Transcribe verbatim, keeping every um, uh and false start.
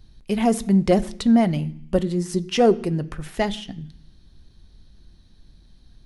It has been death to many, but it is a joke in the profession.